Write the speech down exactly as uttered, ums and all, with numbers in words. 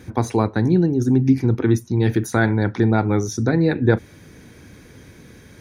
посла Танина незамедлительно провести неофициальное пленарное заседание для